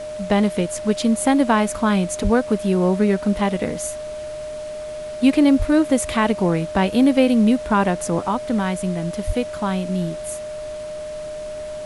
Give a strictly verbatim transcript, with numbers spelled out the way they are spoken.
benefits which incentivize clients to work with you over your competitors. You can improve this category by innovating new products or optimizing them to fit client needs.